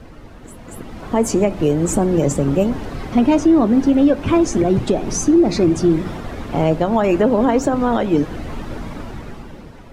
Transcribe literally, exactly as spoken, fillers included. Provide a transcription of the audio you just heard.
開始一卷新嘅聖經，很開心，我們今天又開始了一卷新的聖經。誒，咁我亦都好開心啊！我完。